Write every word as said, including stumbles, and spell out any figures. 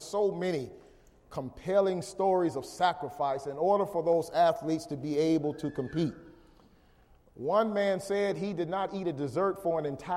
so many compelling stories of sacrifice in order for those athletes to be able to compete. One man said he did not eat a dessert for an entire